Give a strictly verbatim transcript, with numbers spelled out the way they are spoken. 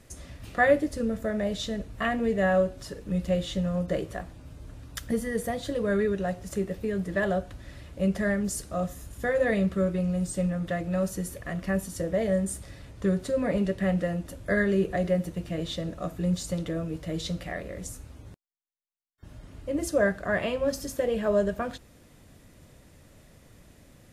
prior to tumor formation and without mutational data. This is essentially where we would like to see the field develop in terms of further improving Lynch syndrome diagnosis and cancer surveillance through tumor-independent early identification of Lynch syndrome mutation carriers. In this work, our aim was to study how well the function